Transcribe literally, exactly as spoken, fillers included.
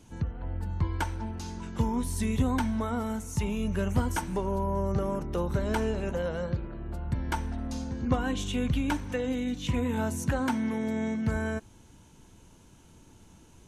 Սիրոմաս ինգրված բոլոր տողերը Բայց չգիտե չէ հասկանում